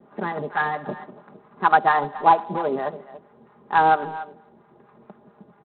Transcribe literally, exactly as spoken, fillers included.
trying to decide how much I like doing this. Um,